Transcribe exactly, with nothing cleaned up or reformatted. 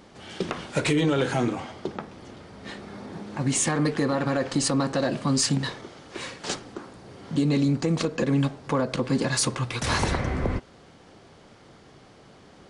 ¿A qué vino Alejandro? Avisarme que Bárbara quiso matar a Alfonsina. Y en el intento terminó por atropellar a su propio padre.